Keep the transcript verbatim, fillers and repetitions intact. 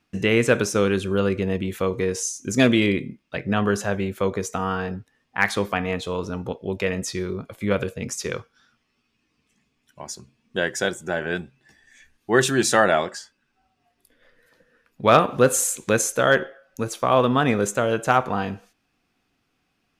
Today's episode is really going to be focused. It's going to be like numbers heavy, focused on actual financials, and we'll, we'll get into a few other things too. Awesome. Yeah, excited to dive in. Where should we start, Alex? Well, let's let's start. Let's follow the money. Let's start at the top line.